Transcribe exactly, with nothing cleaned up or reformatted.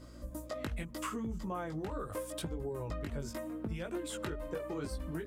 and prove my worth to the world, because the other script that was written